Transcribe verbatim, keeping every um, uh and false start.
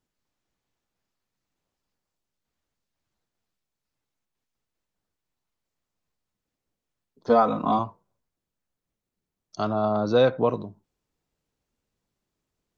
فعلا اه. انا زيك برضو.